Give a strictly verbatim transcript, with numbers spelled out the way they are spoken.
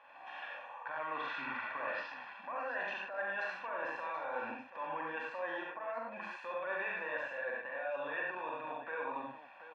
Carlos Press. Mas a gente tá nisso pra isso, estamos nisso aí pra sobreviver, certo? É a lei do, do, do